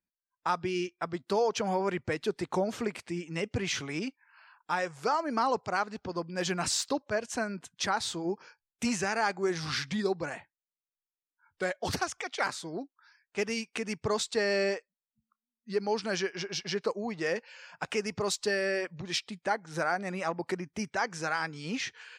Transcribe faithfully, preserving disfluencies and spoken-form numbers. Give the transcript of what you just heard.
aby, aby to, o čom hovorí Peťo, tie konflikty neprišli a je veľmi málo pravdepodobné, že na sto percent času ty zareaguješ vždy dobre. To je otázka času, kedy, kedy proste je možné, že, že, že to ujde a kedy proste budeš ty tak zranený, alebo kedy ty tak zraníš,